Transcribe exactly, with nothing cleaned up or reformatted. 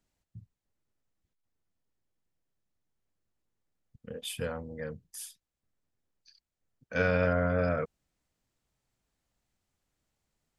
ماشي يا عم جامد. آه